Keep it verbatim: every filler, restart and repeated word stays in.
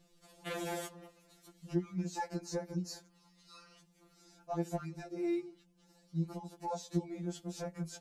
Dream is second seconds. I find that A equals plus two meters per second.